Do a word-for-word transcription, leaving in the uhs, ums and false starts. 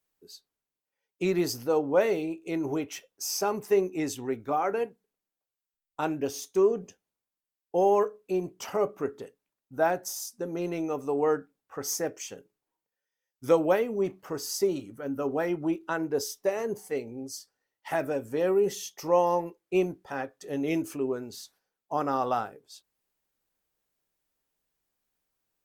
It is the way in which something is regarded, understood, or interpreted. That's the meaning of the word perception. The way we perceive and the way we understand things have a very strong impact and influence on our lives.